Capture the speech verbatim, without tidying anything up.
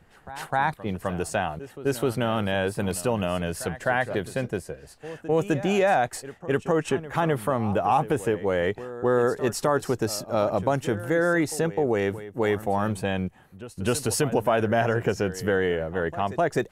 subtracting from the sound. This was known as, and is still known as, subtractive synthesis. Well, with the D X, it approached it kind of from the opposite way, where it starts with a, a bunch of very simple wave waveforms, and just to simplify the matter, because it's very, uh, very complex, it